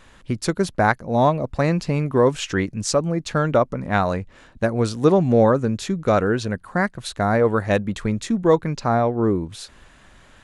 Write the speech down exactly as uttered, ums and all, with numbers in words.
He took us back along a Plantain Grove street and suddenly turned up an alley that was little more than two gutters and a crack of sky overhead between two broken tile roofs.